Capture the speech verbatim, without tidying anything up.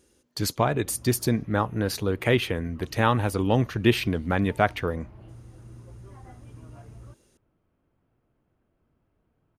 Despite its distant mountainous location, the town has a long tradition of manufacturing.